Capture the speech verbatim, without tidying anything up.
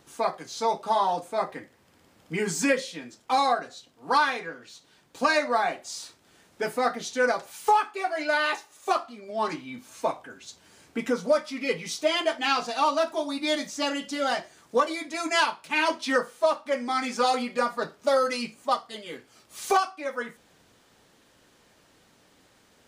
fucking so-called fucking musicians, artists, writers, playwrights that fucking stood up. Fuck every last fucking one of you fuckers. Because what you did, you stand up now and say, oh, look what we did in seventy-two. And what do you do now? Count your fucking monies, all you've done for thirty fucking years. Fuck every...